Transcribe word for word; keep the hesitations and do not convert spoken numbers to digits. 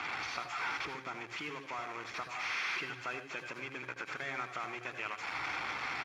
puhutaan niitä kilpailuista, kiinnostaa itse, että miten tätä treenataan, mikä siellä on